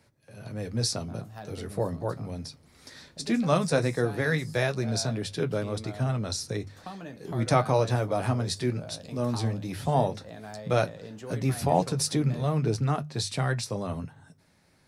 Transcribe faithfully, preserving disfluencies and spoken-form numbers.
I may have missed some, but um, those are four important ones. Student loans, I think, are very badly misunderstood by most economists. They, we talk all the time about how many student loans are in default, but a defaulted student loan does not discharge the loan.